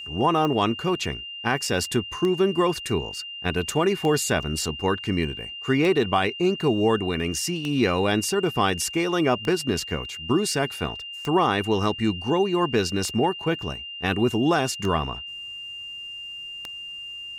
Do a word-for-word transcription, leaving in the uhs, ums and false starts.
one-on-one coaching, access to proven growth tools, and a twenty-four seven support community. Created by Inc award-winning C E O and certified Scaling Up business coach Bruce Eckfeldt, Thrive will help you grow your business more quickly and with less drama.